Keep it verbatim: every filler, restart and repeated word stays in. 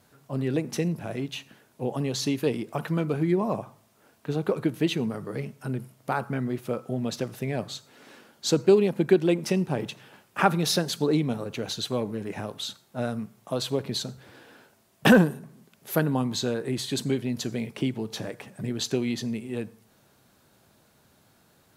on your LinkedIn page or on your C V, I can remember who you are because I've got a good visual memory and a bad memory for almost everything else. So building up a good LinkedIn page, having a sensible email address as well really helps. Um, I was working some... a friend of mine was, uh, he's just moving into being a keyboard tech, and he was still using the... Uh,